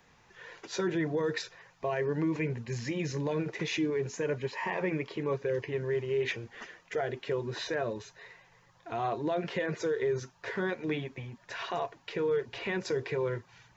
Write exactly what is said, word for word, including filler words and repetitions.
Surgery works by removing the diseased lung tissue instead of just having the chemotherapy and radiation try to kill the cells. Uh, lung cancer is currently the top killer, cancer killer